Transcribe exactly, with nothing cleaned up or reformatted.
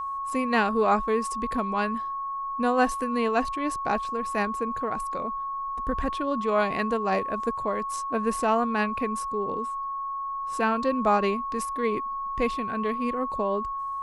See now who offers to become one. No less than the illustrious Bachelor Samson Carrasco, the perpetual joy and delight of the courts of the Salamancan schools. Sound in body, discreet, patient under heat or cold,